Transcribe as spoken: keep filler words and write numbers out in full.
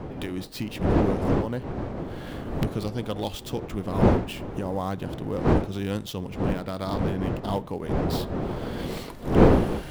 do is teach me to work for money, because I think I'd lost touch with how much, you know, hard you have to work, because I earned so much money, I'd had hardly any outgoings.